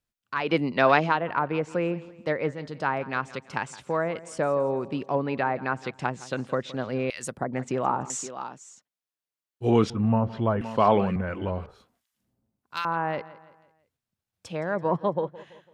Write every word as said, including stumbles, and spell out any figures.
I didn't know I had it, obviously. There isn't a diagnostic test for it, so the only diagnostic test, unfortunately, is a pregnancy loss. What was the month like following that loss? Uh, terrible.